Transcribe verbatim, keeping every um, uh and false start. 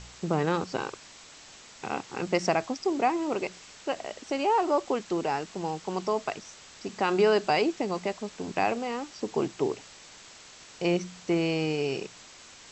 Bueno, o sea, a, a empezar a acostumbrarme porque eh, sería algo cultural, como, como todo país. Si cambio de país, tengo que acostumbrarme a su cultura. Este,